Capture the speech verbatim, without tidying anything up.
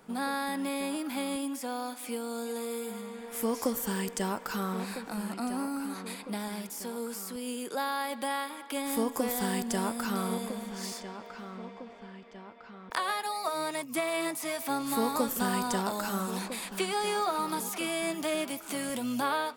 My name hangs off your lips. Vocalfy dot com. Uh-uh. Night so sweet, lie back and Vocalfy dot com. I don't wanna dance if I'm Vocalfy dot com. Feel you on my skin, baby, through the mop.